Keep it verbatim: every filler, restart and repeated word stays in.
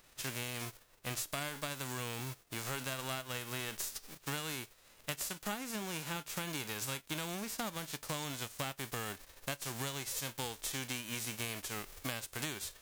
game inspired by The Room. You've heard that a lot lately. It's really, it's surprisingly how trendy it is. Like, you know, when we saw a bunch of clones of Flappy Bird, that's a really simple two D easy game to mass produce.